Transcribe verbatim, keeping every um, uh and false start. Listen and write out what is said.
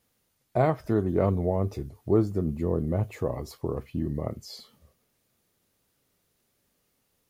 After The Unwanted, Wisdom joined Metros for a few months.